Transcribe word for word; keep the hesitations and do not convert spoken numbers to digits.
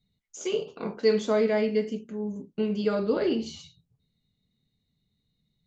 Sim, ou podemos só ir à ilha tipo um dia ou dois.